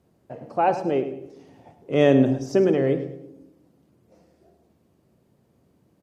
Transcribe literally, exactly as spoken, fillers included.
A classmate in seminary